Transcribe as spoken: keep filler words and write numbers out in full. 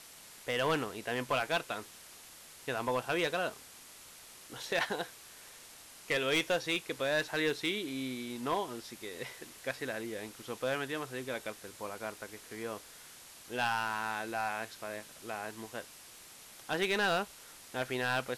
Pero bueno, y también por la carta, que tampoco sabía, claro. O sea, que lo hizo así, que podía haber salido así y no, así que casi la haría. Incluso podría haber metido más allí que la cárcel por la carta que escribió la, la ex pareja, la ex mujer. Así que nada, al final pues